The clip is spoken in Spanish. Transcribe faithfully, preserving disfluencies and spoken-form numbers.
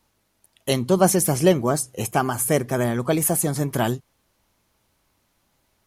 En todas estas lenguas está más cerca de la localización central.